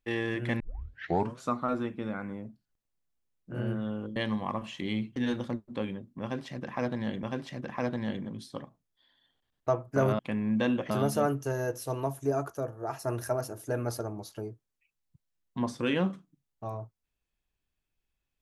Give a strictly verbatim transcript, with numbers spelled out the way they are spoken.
آه، كان مم. باكستان حاجة زي كده يعني. مم. آه، يعني ما اعرفش ايه اللي دخلت اجنبي، ما دخلتش حاجه حاجة تانية أجنبي. ما دخلتش حاجه حاجة تانية اجنبي الصراحه. طب لو فكان ده اللي مثلا ت- تصنف لي اكتر احسن خمس افلام مثلا مصرية. مصريه. اه.